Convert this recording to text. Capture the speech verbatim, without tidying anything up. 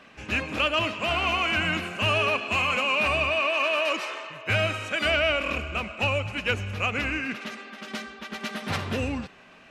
И продолжается полет в бессмертном подвиге страны.